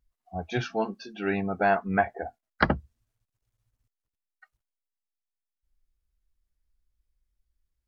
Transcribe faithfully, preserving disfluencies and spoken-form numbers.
I just want to dream about Mecca.